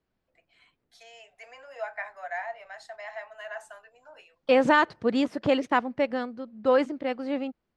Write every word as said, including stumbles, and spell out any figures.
que diminuiu a carga horária, mas também a remuneração diminuiu. Exato, por isso que eles estavam pegando dois empregos de vinte